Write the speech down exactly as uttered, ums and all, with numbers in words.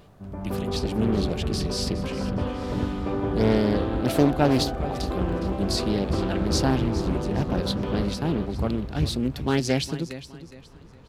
Diferentes das minhas, eu acho que isso é sempre. Uh, mas foi um bocado isto, porque eu não conhecia, a mandar mensagens e dizer, ah pá, eu sou muito mais isto, ah, não concordo muito, ah, eu sou muito mais esta do que.